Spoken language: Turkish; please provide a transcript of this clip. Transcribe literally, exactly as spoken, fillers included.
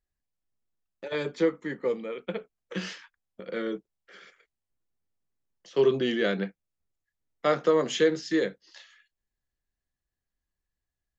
Evet, çok büyük onlar. Evet, sorun değil yani. Ha tamam, şemsiye.